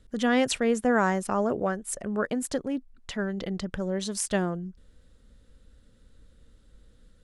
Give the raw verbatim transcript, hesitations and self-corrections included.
The giants raised their eyes all at once and were instantly turned into pillars of stone.